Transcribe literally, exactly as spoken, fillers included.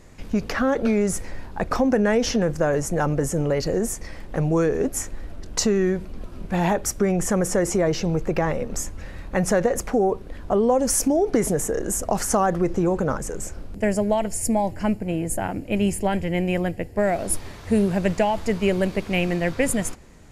You can't use a combination of those numbers and letters and words to perhaps bring some association with the games. And so that's put a lot of small businesses offside with the organisers. There's a lot of small companies um, in East London in the Olympic boroughs who have adopted the Olympic name in their business.